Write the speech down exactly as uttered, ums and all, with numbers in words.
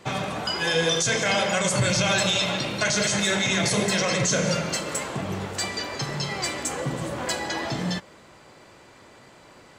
czeka na rozprężalni, tak żebyśmy nie robili absolutnie żadnych przerw.